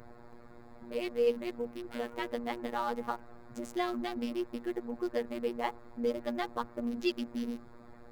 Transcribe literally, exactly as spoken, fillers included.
ਇਹ railway booking clerk कन्नै नाराज हा जिसलै उन्नै मेरी टिकट बुक करने बेल्लै मेरे कन्नै बदतमीजी कीती ही।